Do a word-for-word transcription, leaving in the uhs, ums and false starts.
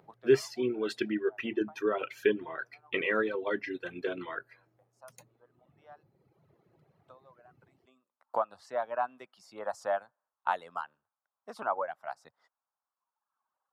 This scene was to be repeated throughout Finnmark, an area larger than Denmark. Cuando sea grande quisiera ser alemán. Es una buena frase.